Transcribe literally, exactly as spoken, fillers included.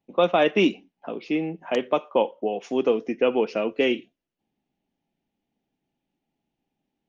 唔該快啲，頭先喺北角和富道跌咗部手機。